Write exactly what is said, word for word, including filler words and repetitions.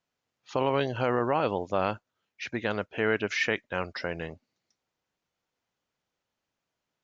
Following her arrival there, she began a period of shakedown training.